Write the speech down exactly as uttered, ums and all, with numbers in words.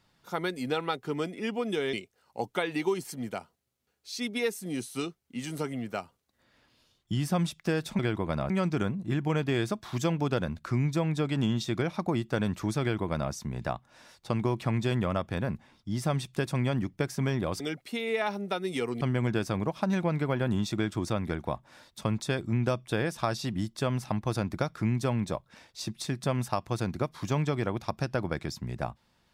하면 이날만큼은 일본 여행이 엇갈리고 있습니다. 씨비에스 뉴스 이준석입니다. 이십, 삼십 대 청취 결과가 나왔습니다. 청년들은 일본에 대해서 부정보다는 긍정적인 인식을 하고 있다는 조사 결과가 나왔습니다. 전국경제인연합회는 이십, 삼십 대 청년 육백이십육 명을 피해야 한다는 여론 천 명을 대상으로 한일 관계 관련 인식을 조사한 결과 전체 응답자의 사십이 점 삼 퍼센트가 긍정적, 십칠 점 사 퍼센트가 부정적이라고 답했다고 밝혔습니다.